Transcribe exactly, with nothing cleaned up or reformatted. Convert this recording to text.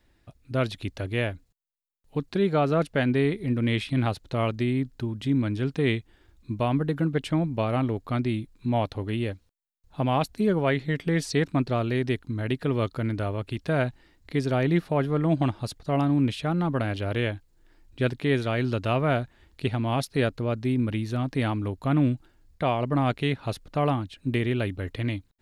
दर्ज किया गया है। उत्तरी गाज़ा च पैंदे इंडोनेशियन हस्पताल की दूजी मंजिल ते बंब डिग्गण पिछों बारह लोगों की मौत हो गई है। हमास की अगवाई हेठले सेहत मंत्रालय के एक मैਡੀਕਲ वर्कर ने दावा किया है कि इजरायली फौज वालों हुण हस्पतालों को निशाना बनाया जा रहा है, जबकि इजराइल का दावा है कि हमास के अतवादी मरीज़ों ते आम लोगों को ढाल बना के हस्पतालों च डेरे लाई बैठे ने।